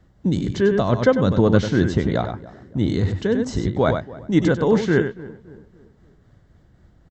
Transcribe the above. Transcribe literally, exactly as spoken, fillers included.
你知道这么多的事情呀，你真奇怪，你这都是……